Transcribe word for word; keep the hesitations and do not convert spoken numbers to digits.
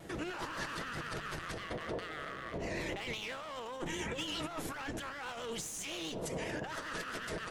And you leave a front row seat.